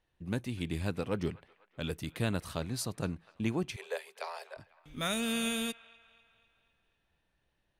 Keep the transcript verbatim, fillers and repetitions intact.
خدمته لهذا الرجل التي كانت خالصة لوجه الله تعالى. من